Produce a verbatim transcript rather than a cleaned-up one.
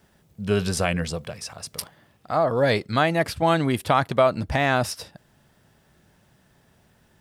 the designers of Dice Hospital. All right. My next one we've talked about in the past.